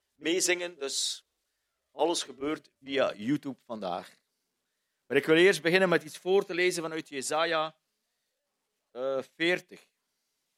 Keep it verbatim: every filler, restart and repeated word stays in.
meezingen. Dus alles gebeurt via YouTube vandaag. Maar ik wil eerst beginnen met iets voor te lezen vanuit Jesaja uh, veertig.